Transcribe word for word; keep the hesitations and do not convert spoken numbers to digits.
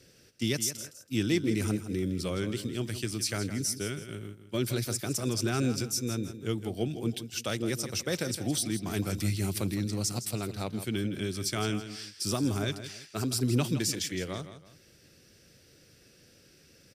die jetzt ihr Leben in die Hand nehmen sollen, nicht in irgendwelche sozialen Dienste, äh, wollen vielleicht was ganz anderes lernen, sitzen dann irgendwo rum und steigen jetzt aber später ins Berufsleben ein, weil wir ja von denen sowas abverlangt haben für den äh, sozialen Zusammenhalt. Dann haben sie es nämlich noch ein bisschen schwerer.